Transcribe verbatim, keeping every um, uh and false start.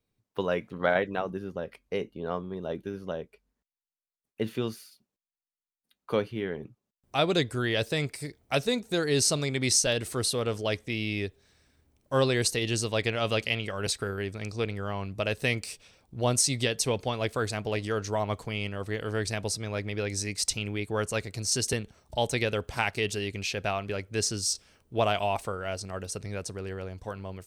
But like right now, this is like it. You know what I mean? Like this is like, it feels coherent. I would agree. I think I think there is something to be said for sort of like the earlier stages of like an, of like any artist career, even including your own. But I think once you get to a point, like for example, like you're a drama queen, or, or for example, something like maybe like Zeke's Teen Week, where it's like a consistent altogether package that you can ship out and be like, this is what I offer as an artist. I think that's a really, really important moment